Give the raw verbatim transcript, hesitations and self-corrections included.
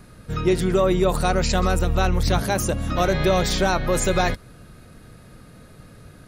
یه جورایی آخراشم از اول مشخصه. آره داش رب واسه بچه